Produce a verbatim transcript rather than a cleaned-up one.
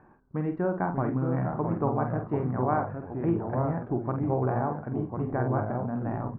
เมเนเจอร์กล้าปล่อยมือไงเขามีตัววัดชัดเจนไงว่าไอ้อันนี้ถูกคอนโทรลแล้วอันนี้มีการวัดแบบนั้นแล้ว